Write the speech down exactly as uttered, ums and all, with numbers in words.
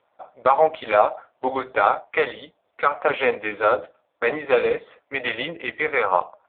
Barranquilla, Bogota, Cali, Carthagène des Indes, Manizales, Medellín et Pereira.